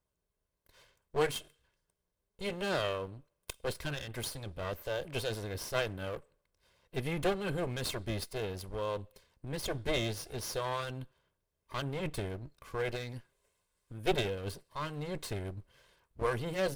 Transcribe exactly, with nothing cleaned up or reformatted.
Which, you know, what's kind of interesting about that, just as like a side note, if you don't know who Mister Beast is, well, Mister Beast is on, on YouTube creating videos on YouTube where he has